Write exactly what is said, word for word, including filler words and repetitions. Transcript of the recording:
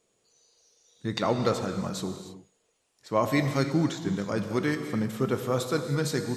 Wir glauben das halt mal so. Es war auf jeden Fall gut, denn der Wald wurde von den Fürther Förstern immer sehr gut